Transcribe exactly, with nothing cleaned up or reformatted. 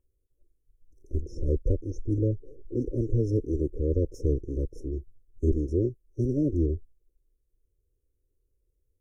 Ein Schallplattenspieler und ein Kassettenrekorder zählten dazu, ebenso ein Radio.